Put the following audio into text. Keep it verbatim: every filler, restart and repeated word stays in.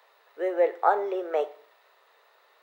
we will only make